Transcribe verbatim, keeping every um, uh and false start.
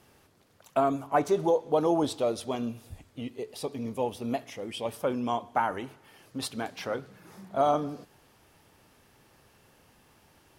Um, I did what one always does when you, it, something involves the Metro, so I phoned Mark Barry, Mister Metro. Um,